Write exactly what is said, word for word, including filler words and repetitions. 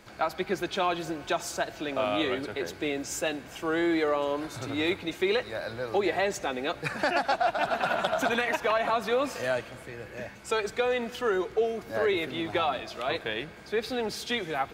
That's because the charge isn't just settling on uh, you, right, okay. It's being sent through your arms to you. Can you feel it? Yeah, a little. Oh, your hair's standing up. To the next guy, how's yours? Yeah, I can feel it, yeah. So it's going through all three yeah, of you guys, right? Okay. So if something stupid happens,